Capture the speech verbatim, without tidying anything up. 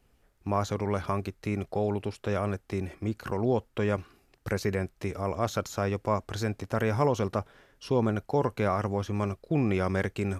Maaseudulle hankittiin koulutusta ja annettiin mikroluottoja. Presidentti al-Assad sai jopa presidentti Tarja Haloselta Suomen korkea-arvoisimman kunniamerkin